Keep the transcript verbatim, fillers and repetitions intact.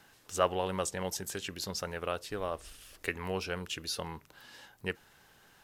zavolali ma z nemocnice, či by som sa nevrátil a keď môžem, či by som... Ne...